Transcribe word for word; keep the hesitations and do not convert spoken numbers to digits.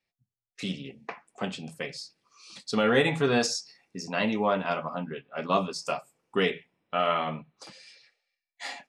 peaty and punch in the face. So my rating for this is ninety-one out of one hundred. I love this stuff. Great. Um,